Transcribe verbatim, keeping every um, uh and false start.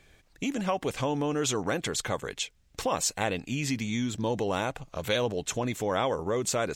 Even help with homeowners or renters coverage. Plus, add an easy-to-use mobile app, available twenty-four hour roadside